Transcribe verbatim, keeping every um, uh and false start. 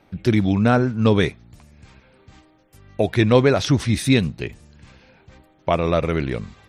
tribunal no ve, o que no ve la suficiente para la rebelión.